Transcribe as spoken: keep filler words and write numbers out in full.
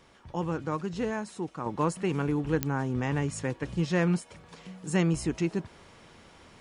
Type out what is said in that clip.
Oba događaja su kao goste imali ugledna imena iz sveta književnosti. Za emisiju Čitati